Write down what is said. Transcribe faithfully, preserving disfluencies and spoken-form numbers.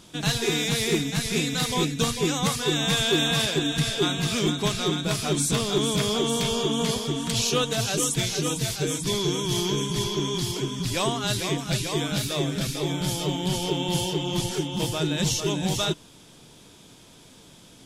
علی اینم اون دنیامه من رو کنم به افسون شده هستی گفتگو یا علی حی لا یموت هو العشق هو